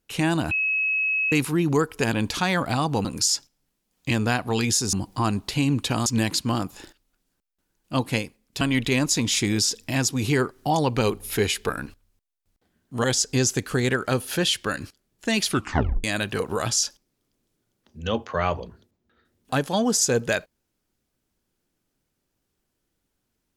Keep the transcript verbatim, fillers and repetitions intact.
Canna. They've reworked that entire album, and that releases on Tame Tongues next month. Okay, on your dancing shoes as we hear all about Fishburne. Russ is the creator of Fishburne. Thanks for the anecdote, Russ. No problem. I've always said that